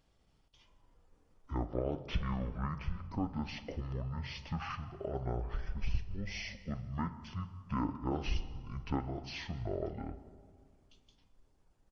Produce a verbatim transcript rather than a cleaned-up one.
Er war Theoretiker des kommunistischen Anarchismus und Mitglied der Ersten Internationale.